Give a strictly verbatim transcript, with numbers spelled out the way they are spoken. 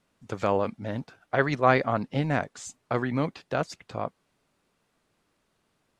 development, I rely on NX, a remote desktop.